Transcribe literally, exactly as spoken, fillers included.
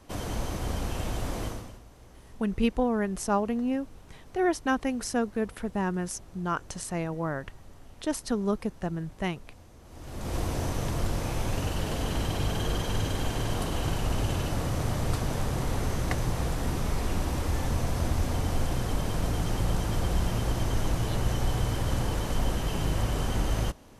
When people are insulting you, there is nothing so good for them as not to say a word, just to look at them and think.